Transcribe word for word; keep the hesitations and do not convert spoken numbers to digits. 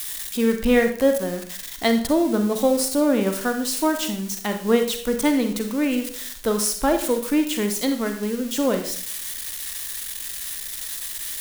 He repaired thither, and told them the whole story of her misfortunes, at which, pretending to grieve, those spiteful creatures inwardly rejoiced.